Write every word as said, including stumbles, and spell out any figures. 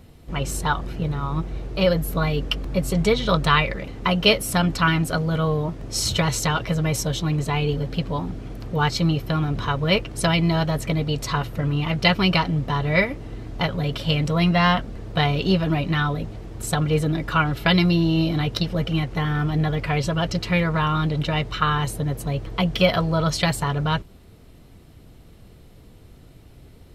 myself, you know. It was like, it's a digital diary. I get sometimes a little stressed out because of my social anxiety with people watching me film in public, so I know that's going to be tough for me. I've definitely gotten better at like handling that, but even right now, like, somebody's in their car in front of me and I keep looking at them, another car is about to turn around and drive past, and it's like I get a little stressed out about